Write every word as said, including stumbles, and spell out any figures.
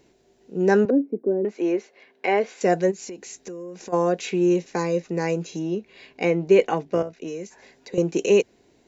Number sequence is S seven six two four three five nine T and date of birth is twenty eight